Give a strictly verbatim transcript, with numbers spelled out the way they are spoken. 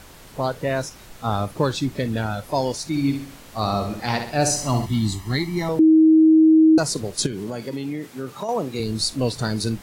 podcast. Uh, of course, you can uh, follow Steve um, at S L B's Radio. Accessible too. Like, I mean, you're, you're calling games most times, and